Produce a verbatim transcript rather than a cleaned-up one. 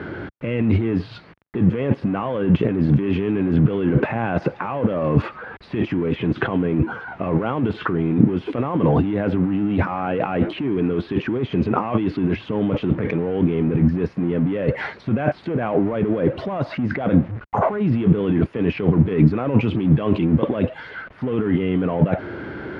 and his advanced knowledge and his vision and his ability to pass out of situations coming around a screen was phenomenal. He has a really high I Q in those situations, and obviously there's so much of the pick and roll game that exists in the N B A, so that stood out right away. Plus, he's got a crazy ability to finish over bigs, and I don't just mean dunking, but like floater game and all that